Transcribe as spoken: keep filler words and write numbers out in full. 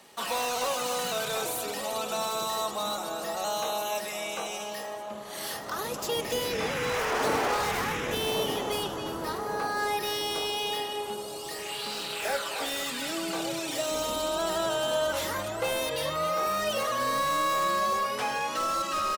आज दिन happy new year, happy new year.